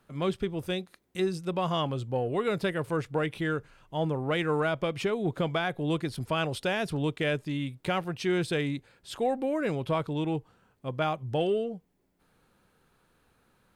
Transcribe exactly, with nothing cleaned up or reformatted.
most people think is the Bahamas Bowl. We're going to take our first break here on the Raider Wrap-Up Show. We'll come back. We'll look at some final stats. We'll look at the Conference U S A scoreboard, and we'll talk a little about bowl